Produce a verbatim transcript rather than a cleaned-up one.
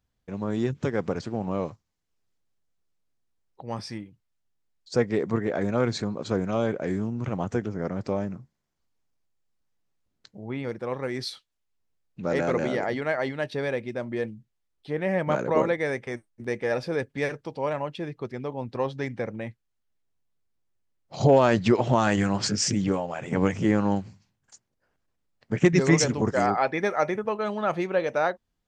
Yo no me vi esta que parece como nueva. O ¿Cómo así? sea que, porque hay una versión, o sea, hay, una, hay un remaster que le sacaron a esta vaina. Uy, ahorita lo reviso. Ey, Dale, pero dale, pilla, hay dale. una, hay una chévere aquí también. ¿Quién es el más Dale, ¿cuál? probable que de, que, de quedarse despierto toda la noche discutiendo con trolls de internet? Joder, yo, joder, yo no sé si yo, marica, pero es que yo no. Es que es Yo creo que difícil tú, porque yo, a, a ti te, a ti te toca una fibra que te da